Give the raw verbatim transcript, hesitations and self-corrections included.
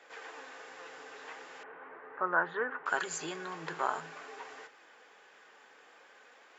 Положи в корзину два.